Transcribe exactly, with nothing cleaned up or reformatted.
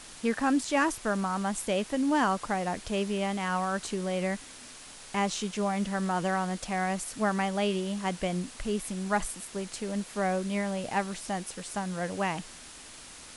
"Here comes Jasper, Mamma, safe and well," cried Octavia an hour or two later, as she joined her mother on the terrace, where my lady had been pacing restlessly to and fro nearly ever since her son rode away.